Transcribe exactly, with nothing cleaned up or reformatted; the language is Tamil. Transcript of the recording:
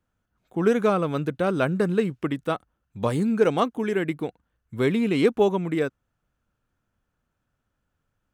குளிர்காலம் வந்துட்டா லண்டன்ல இப்படித்தான், பயங்கரமா குளிர் அடிக்கும், வெளியிலயே போக முடியாது.